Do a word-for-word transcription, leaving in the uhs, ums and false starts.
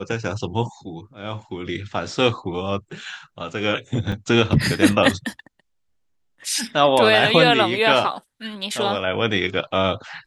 我在想什么狐？哎呀，狐狸反射弧哦，啊，这个这个有点冷。那我来对，问越冷你一个，越好。嗯，你说。那我来问你一个，呃，